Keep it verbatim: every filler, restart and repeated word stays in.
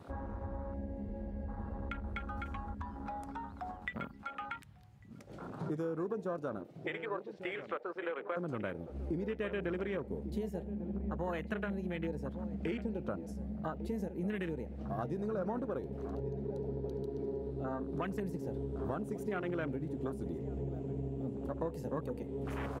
ഇത് Reuben George ആണ്. എനിക്ക് കുറച്ച് സ്റ്റീൽ സ്ട്രക്ചേഴ്സിൽ റിക്വയർമെന്റ് ഉണ്ടായിരുന്നു. ഇമീഡിയറ്റ് ആയിട്ട് ഡെലിവറി ആക്കോ? ചെയ്യും സർ. അപ്പോൾ എത്ര ടൺ എനിക്ക് വേണ്ടി വരും സർ? Eight hundred tons. ആ ചെയ്യും സർ. ഇന്നലെ ഡെലിവറി ചെയ്യാം. ആദ്യം നിങ്ങൾ എമൗണ്ട് പറയൂ. One seventy six sir. One sixty ആണെങ്കിൽ I am ready to close the deal. Okay sir. Okay okay